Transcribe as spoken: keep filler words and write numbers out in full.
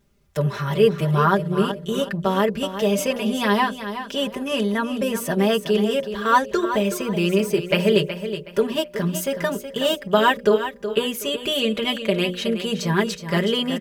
तुम्हारे दिमाग में एक बार भी कैसे नहीं आया कि इतने लंबे समय के लिए फालतू पैसे देने से पहले तुम्हें कम से कम एक बार तो ए सी टी इंटरनेट कनेक्शन की जांच कर लेनी